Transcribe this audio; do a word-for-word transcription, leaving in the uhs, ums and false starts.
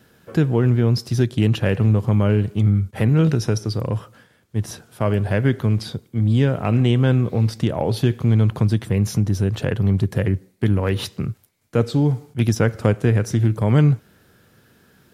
Heute wollen wir uns dieser Gehentscheidung noch einmal im Panel, das heißt also auch mit Fabian Heiböck und mir annehmen und die Auswirkungen und Konsequenzen dieser Entscheidung im Detail beleuchten. Dazu, wie gesagt, heute herzlich willkommen